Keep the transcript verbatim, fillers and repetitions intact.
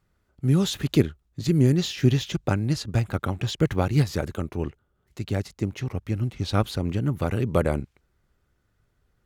مےٚ ٲس فکر ز میٲنس شُرس چھ پننس بینک اکاونٹس پیٹھ واریاہ زیادٕ کنٹرول تکیاز تم چھ رۄپین ہند حساب سمجنہٕ ورٲے بڑان۔